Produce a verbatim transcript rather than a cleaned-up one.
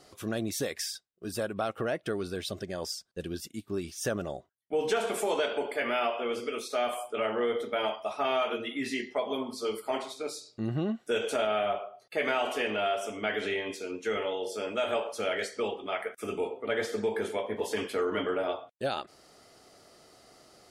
from ninety-six. Was that about correct, or was there something else that was equally seminal? Well, just before that book came out, there was a bit of stuff that I wrote about the hard and the easy problems of consciousness mm-hmm. that uh, came out in uh, some magazines and journals, and that helped, uh, I guess, build the market for the book. But I guess the book is what people seem to remember now. Yeah.